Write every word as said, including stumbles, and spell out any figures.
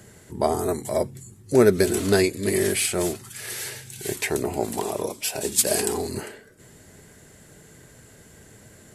bottom up. Would have been a nightmare, so I turned the whole model upside down.